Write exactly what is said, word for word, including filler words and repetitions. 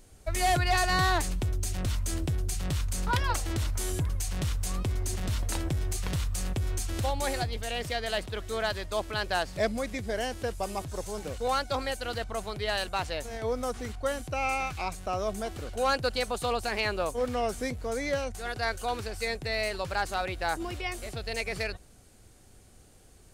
Vieni Briana! ¿Cómo es la diferencia de la estructura de dos plantas? Es muy diferente, para más profundo. ¿Cuántos metros de profundidad del base? De unos cincuenta hasta dos metros. ¿Cuánto tiempo solo zanjeando? Unos cinco días. Jonathan, ¿cómo se sienten los brazos ahorita? Muy bien. Eso tiene que ser